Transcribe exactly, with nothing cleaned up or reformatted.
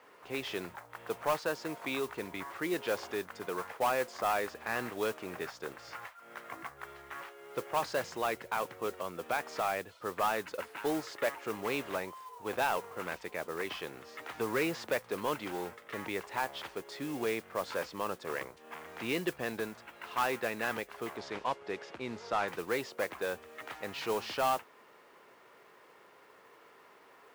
The processing field can be pre-adjusted to the required size and working distance. The process light output on the backside provides a full spectrum wavelength without chromatic aberrations. The RaySpector module can be attached for two-way process monitoring. The independent, high dynamic focusing optics inside the RaySpector ensure sharp